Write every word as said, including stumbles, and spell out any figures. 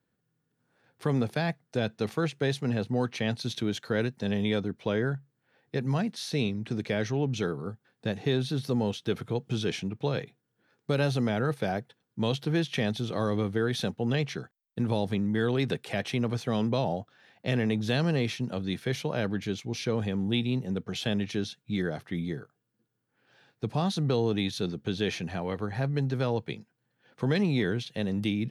From the fact that the first baseman has more chances to his credit than any other player, it might seem to the casual observer that his is the most difficult position to play. But as a matter of fact, most of his chances are of a very simple nature, involving merely the catching of a thrown ball, and an examination of the official averages will show him leading in the percentages year after year. The possibilities of the position, however, have been developing. For many years, and indeed